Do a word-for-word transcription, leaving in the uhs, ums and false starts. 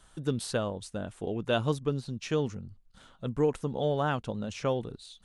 themselves, therefore, with their husbands and children, and brought them all out on their shoulders,